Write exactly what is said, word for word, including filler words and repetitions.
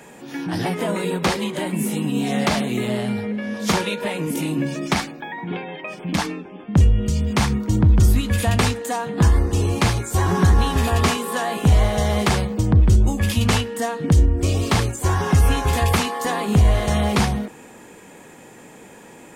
I like the way your body dancing, yeah, yeah. Shorty painting. Sweet Anita, Anita, Animaliza, yeah, yeah. Ukinita, Nita, Sita, Sita, yeah.